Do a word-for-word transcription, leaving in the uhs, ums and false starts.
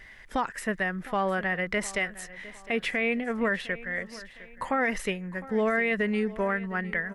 Flocks of them followed at a distance, a train of worshippers, chorusing the glory of the newborn wonder.